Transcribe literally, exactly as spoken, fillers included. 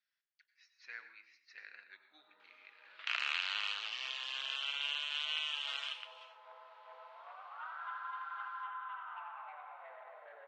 tettawi tettarra deg ugnir.